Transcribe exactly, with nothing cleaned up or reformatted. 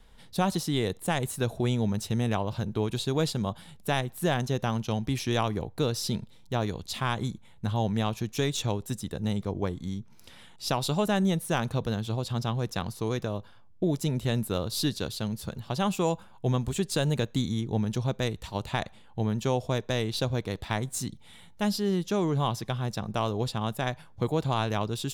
所以它其实也再一次的呼应我们前面聊了很多，就是为什么在自然界当中必须要有个性，要有差异，然后我们要去追求自己的那个唯一。小时候在念自然课本的时候，常常会讲所谓的物竞天择，适者生存，好像说我们不去争那个第一，我们就会被淘汰，我们就会被社会给排挤。但是就如同老师刚才讲到的，我想要再回过头来聊的是